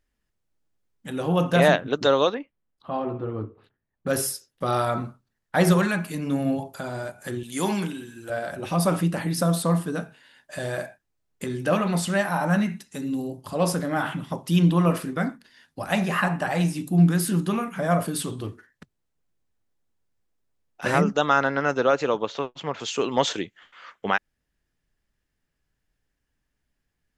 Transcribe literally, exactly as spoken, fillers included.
اللي هو الضعف. يا للدرجه دي؟ اه للدرجه دي. بس ف عايز اقول لك انه آه، اليوم اللي حصل فيه تحرير سعر الصرف ده، آه، الدوله المصريه اعلنت انه خلاص يا جماعه احنا حاطين دولار في البنك، واي حد عايز يكون بيصرف دولار هيعرف يصرف دولار. هل فاهم؟ ده معنى ان انا دلوقتي لو بستثمر في السوق المصري ومعايا